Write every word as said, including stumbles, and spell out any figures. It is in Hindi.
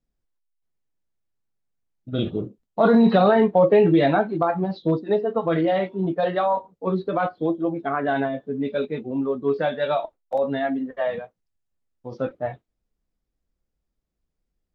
बिल्कुल। और निकलना इम्पोर्टेंट भी है ना, कि बाद में सोचने से तो बढ़िया है कि निकल जाओ और उसके बाद सोच लो कि कहाँ जाना है, फिर निकल के घूम लो, दो चार जगह और नया मिल जाएगा, हो सकता है।